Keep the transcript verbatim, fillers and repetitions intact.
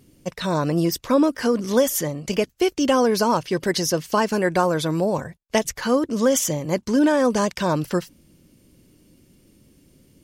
dot com and use promo code LISTEN to get fifty dollars off your purchase of five hundred dollars or more. That's code LISTEN at Blue Nile dot com for